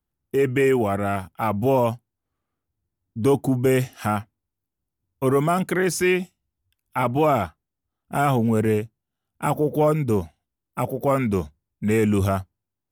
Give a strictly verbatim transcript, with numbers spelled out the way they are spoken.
ebe wara abụọ dokube ha. Oroma nkịrịsị abụọ ahụ nwere akwụkwọ ndụ akwụkwọ ndụ n'elu ha.